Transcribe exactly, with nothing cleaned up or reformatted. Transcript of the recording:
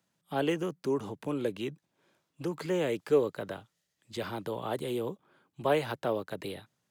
ᱟᱞᱮ ᱫᱚ ᱛᱩᱲ ᱦᱚᱯᱚᱱ ᱞᱟᱹᱜᱤᱫ ᱫᱩᱠ ᱞᱮ ᱟᱹᱭᱠᱟᱹᱣ ᱟᱠᱟᱫᱟ ᱡᱟᱦᱟᱸ ᱫᱚ ᱟᱡ ᱟᱭᱳ ᱵᱟᱭ ᱦᱟᱛᱟᱣ ᱟᱠᱟᱫᱮᱭᱟ ᱾